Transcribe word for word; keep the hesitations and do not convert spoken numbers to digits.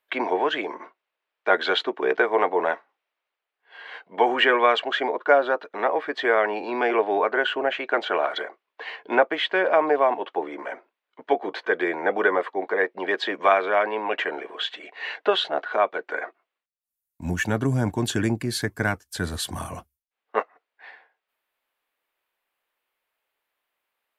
kým hovořím, tak zastupujete ho nebo ne? Bohužel vás musím odkázat na oficiální e-mailovou adresu naší kanceláře. Napište a my vám odpovíme. Pokud tedy nebudeme v konkrétní věci vázáním mlčenlivostí. To snad chápete. Muž na druhém konci linky se krátce zasmál.